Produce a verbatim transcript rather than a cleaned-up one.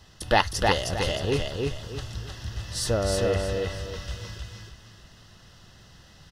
back to back there. Okay. okay. So. so